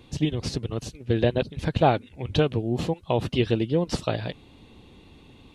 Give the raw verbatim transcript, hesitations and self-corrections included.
Linux zu benutzen, will Lennart ihn verklagen, unter Berufung auf die Religionsfreiheit.